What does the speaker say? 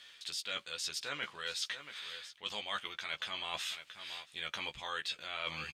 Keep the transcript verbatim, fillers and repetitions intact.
a systemic risk, where the whole market would kind of come off, you know, come apart. Um,